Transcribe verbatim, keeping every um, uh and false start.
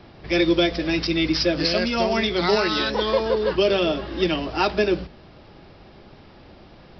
I got to go back to nineteen eighty-seven. Yeah, some of y'all weren't even born yet. But, uh, you know, I've been a